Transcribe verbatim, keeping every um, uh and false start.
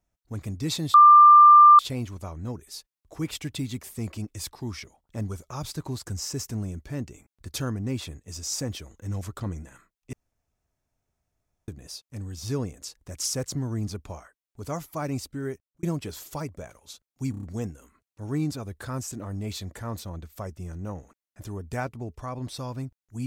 When conditions change without notice, quick strategic thinking is crucial. And with obstacles consistently impending, determination is essential in overcoming them. It's and resilience that sets Marines apart. With our fighting spirit, we don't just fight battles, we win them. Marines are the constant our nation counts on to fight the unknown. And through adaptable problem solving, we